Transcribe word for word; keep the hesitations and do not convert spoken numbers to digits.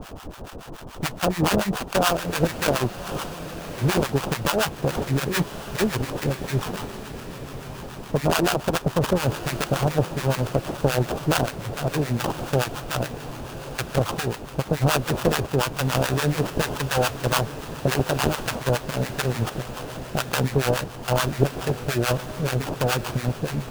Argumenta eventuellt något tillbaka och blir uppror. Och när jag läser detta första gången tänkte jag att det här måste vara någon slags svagt slang, en olycksvagt slang. Så att den här inte säger så att de här engelska soldaterna eller italienska soldaterna i Föreningen att de då har gett sig på en stad som heter